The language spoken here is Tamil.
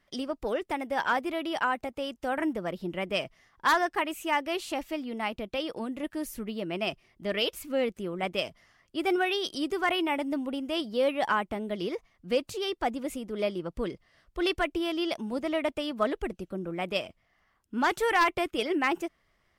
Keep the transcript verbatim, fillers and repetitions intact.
லிவர்பூல் தனது அதிரடி ஆட்டத்தை தொடர்ந்து வருகின்றது. ஆக கடைசியாக ஷெஃபீல்ட் யுனைடெட்டை ஒன்றுக்கு சுழியம் என தி ரெட்ஸ் வீழ்த்தியுள்ளது. இதன் வழி இதுவரை நடந்து முடிந்த ஏழு ஆட்டங்களில் வெற்றியை பதிவு செய்துள்ள லிவர்பூல் புள்ளிப்பட்டியலில் முதலிடத்தை வலுப்படுத்திக் கொண்டுள்ளது. மற்றொரு ஆட்டத்தில் மான்செஸ்டர்